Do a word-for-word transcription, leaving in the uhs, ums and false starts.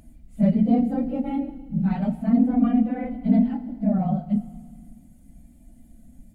Sedatives are given, vital signs are monitored, and an epidural is